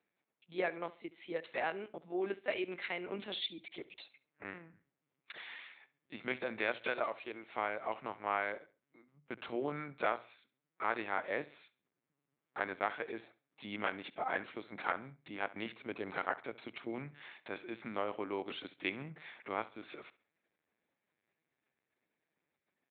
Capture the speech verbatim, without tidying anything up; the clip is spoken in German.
diagnostiziert werden, obwohl es da eben keinen Unterschied gibt. Ich möchte an der Stelle auf jeden Fall auch nochmal betonen, dass A D H S eine Sache ist, die man nicht beeinflussen kann. Die hat nichts mit dem Charakter zu tun. Das ist ein neurologisches Ding. Du hast es